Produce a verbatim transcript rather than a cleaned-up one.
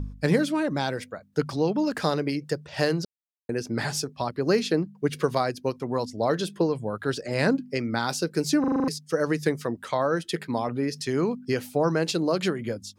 And here's why it matters, Brett. The global economy depends on China's massive population, which provides both the world's largest pool of workers and a massive consumer base for everything from cars to commodities to the aforementioned luxury goods.